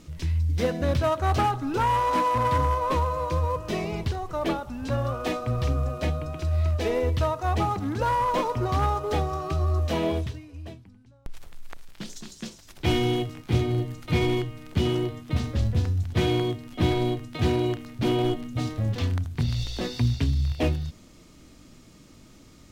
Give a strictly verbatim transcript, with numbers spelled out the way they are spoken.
If they talk about love, they talk about love. They talk about love, love, love, oh sweet